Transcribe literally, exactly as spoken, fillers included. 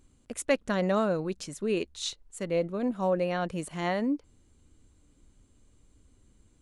"Expect I know which is which," said Edwin, holding out his hand.